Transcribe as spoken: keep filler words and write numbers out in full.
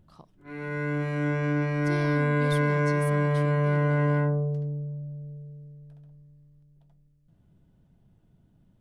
口。这样，约书亚记撒了全地。